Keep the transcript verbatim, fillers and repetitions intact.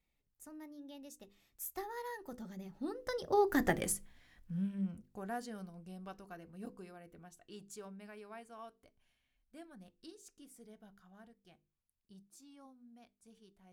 そんな人間でして、伝わらんことがね本当に多かったです。うん、こうラジオの現場とかでもよく言われてました。一音目が弱いぞって。でもね、意識すれば変わるけん、一音目ぜひ大